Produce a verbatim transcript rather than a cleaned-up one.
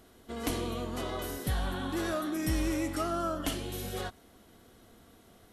Ndio miko